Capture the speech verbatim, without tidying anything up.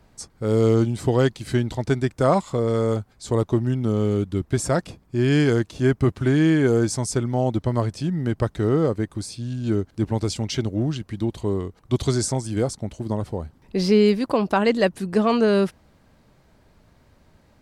Euh, une forêt qui fait une trentaine d'hectares euh, sur la commune euh, de Pessac et euh, qui est peuplée euh, essentiellement de pins maritimes, mais pas que, avec aussi euh, des plantations de chênes rouges et puis d'autres, euh, d'autres essences diverses qu'on trouve dans la forêt. J'ai vu qu'on parlait de la plus grande